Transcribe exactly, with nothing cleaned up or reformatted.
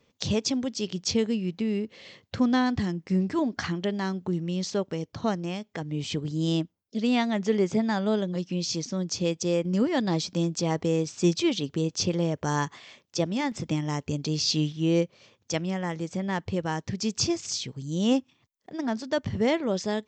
개침부지기 체거유두 투난탄 균균 강전난 구민 속에 토네 감유슈인 리양은 질리세나로는 윤시송 체제 뉴욕나시된 자베 시주릭베 칠레바 자미안츠된라된지시유 자미안라리세나 페바 투지 체스슈인能够做到配备罗萨